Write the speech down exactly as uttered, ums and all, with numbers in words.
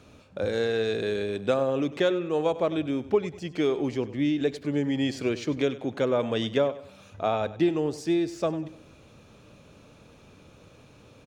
Euh, dans lequel on va parler de politique aujourd'hui. L'ex-premier ministre Choguel Kokala Maïga a dénoncé samedi